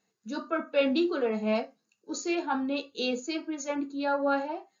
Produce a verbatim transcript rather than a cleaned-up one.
जो परपेंडिकुलर है उसे हमने ए से प्रेजेंट किया हुआ है